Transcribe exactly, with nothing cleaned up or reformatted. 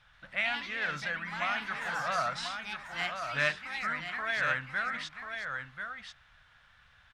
And is a reminder for us that through prayer and very prayer and very